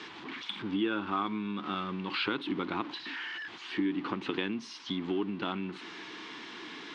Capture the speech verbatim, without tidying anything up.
Wir haben ähm, noch Shirts über gehabt für die Konferenz. Die wurden dann